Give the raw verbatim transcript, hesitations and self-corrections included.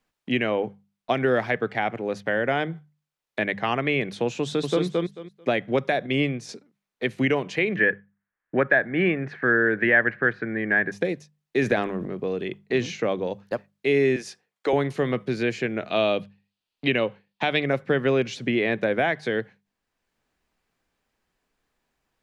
you know, under a hyper-capitalist paradigm and economy and social system, like what that means if we don't change it, what that means for the average person in the United States is downward mobility, is struggle, yep. is going from a position of, you know, having enough privilege to be anti-vaxxer